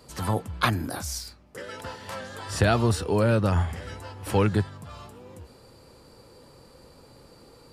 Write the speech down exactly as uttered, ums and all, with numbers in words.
woanders. Servus, Alter. Folge